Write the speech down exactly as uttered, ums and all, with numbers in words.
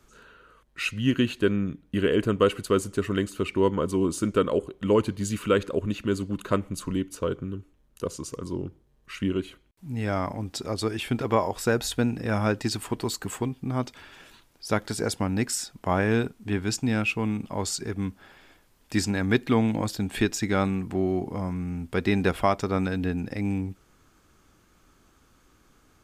schwierig, denn ihre Eltern beispielsweise sind ja schon längst verstorben, also es sind dann auch Leute, die sie vielleicht auch nicht mehr so gut kannten zu Lebzeiten. Ne? Das ist also schwierig. Ja, und also ich finde aber auch, selbst wenn er halt diese Fotos gefunden hat, sagt es erstmal nichts, weil wir wissen ja schon aus eben diesen Ermittlungen aus den vierzigern, wo ähm, bei denen der Vater dann in den engen